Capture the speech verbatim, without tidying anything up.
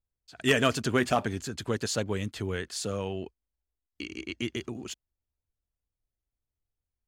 Yeah, no, it's, it's a great topic. It's, it's a great to segue into it. So it, it, it was